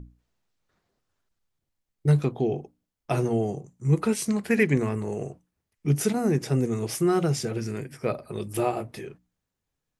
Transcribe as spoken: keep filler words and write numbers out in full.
なんかこう、あの、昔のテレビのあの、映らないチャンネルの砂嵐あるじゃないですか。あの、ザーっていう。